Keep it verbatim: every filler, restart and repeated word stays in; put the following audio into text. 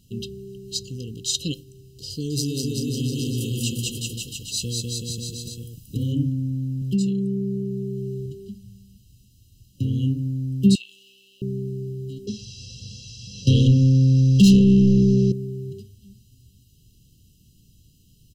and just a little bit, just kind of close the so, so, so, so, so, one, two, one, two, one, two.